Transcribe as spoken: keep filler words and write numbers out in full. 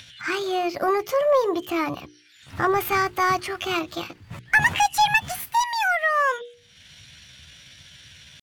Hayır, unutur muyum bir tanem? Ama saat daha çok erken. Ama kaçırmak istemiyorum.